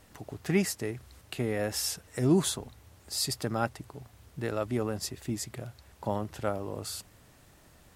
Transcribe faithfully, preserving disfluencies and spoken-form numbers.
poco triste, que es el uso sistemático de la violencia física contra los